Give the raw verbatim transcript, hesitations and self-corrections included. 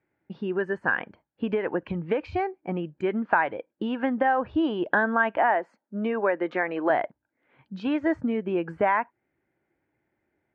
he was assigned. He did it with conviction, and he didn't fight it, even though he, unlike us, knew where the journey led. Jesus knew the exact